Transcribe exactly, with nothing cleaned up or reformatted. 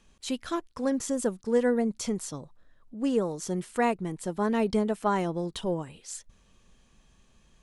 She caught glimpses of glitter and tinsel, wheels and fragments of unidentifiable toys.